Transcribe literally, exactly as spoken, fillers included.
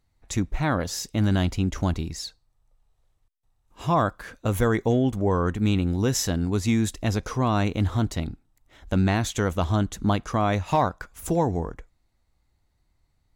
to Paris in the nineteen twenties. Hark, a very old word meaning listen, was used as a cry in hunting. The master of the hunt might cry, "Hark, forward!"